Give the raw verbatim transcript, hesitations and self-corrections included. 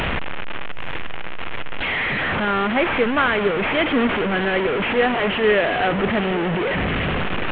嗯、呃，还行吧，有些挺喜欢的，有些还是呃不太能理解。